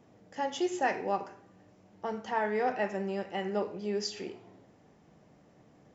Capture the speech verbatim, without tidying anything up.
Countryside Walk Ontario Avenue and Loke Yew Street